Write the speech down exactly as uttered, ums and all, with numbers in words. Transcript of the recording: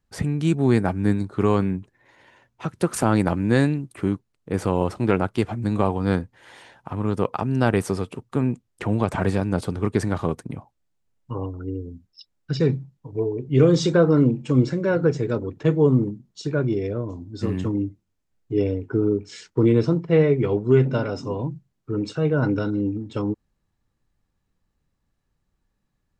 생기부에 남는 그런 학적 사항이 남는 교육에서 성적을 낮게 받는 거하고는 아무래도 앞날에 있어서 조금 경우가 다르지 않나 저는 그렇게 생각하거든요. 어, 예. 사실, 뭐, 이런 시각은 좀 생각을 제가 못 해본 시각이에요. 그래서 음, 좀, 예, 그, 본인의 선택 여부에 따라서 그런 차이가 난다는 점